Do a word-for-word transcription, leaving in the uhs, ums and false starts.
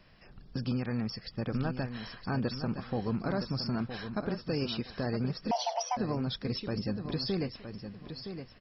с генеральным секретарем НАТО Андерсом Фогом Расмуссеном о предстоящей в Таллине встрече беседовал наш корреспондент в Брюсселе.